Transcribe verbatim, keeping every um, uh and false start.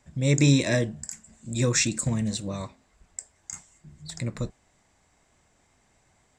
Maybe a Yoshi coin as well. Just gonna put